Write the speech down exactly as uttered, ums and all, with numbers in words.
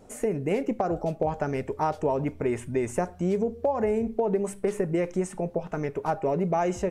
Ascendente para o comportamento atual de preço desse ativo, porém podemos perceber aqui esse comportamento atual de baixa